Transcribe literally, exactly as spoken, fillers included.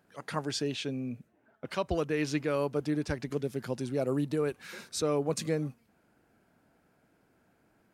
a conversation a couple of days ago, but due to technical difficulties, we had to redo it. So once again,